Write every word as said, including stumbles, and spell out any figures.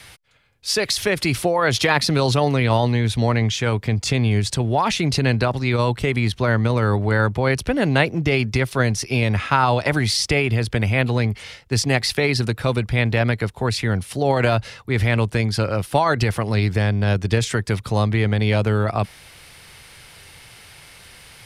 six fifty-four as Jacksonville's only all-news morning show continues to Washington and W O K V's Blair Miller, where, boy, it's been a night and day difference in how every state has been handling this next phase of the COVID pandemic. Of course, here in Florida, we have handled things uh, far differently than uh, the District of Columbia, many other uh,